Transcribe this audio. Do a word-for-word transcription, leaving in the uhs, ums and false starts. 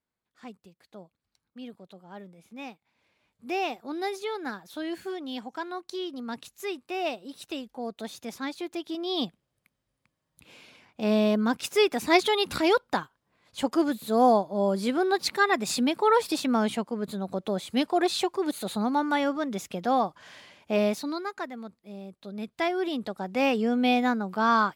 入っていくと見ることがあるんですね。で、同じようなそういう風に他の木に巻きついて生きていこうとして最終的に、えー、巻きついた最初に頼った植物を自分の力で絞め殺してしまう植物のことを絞め殺し植物とそのまんま呼ぶんですけど、えー、その中でも、えーと、熱帯雨林とかで有名なのが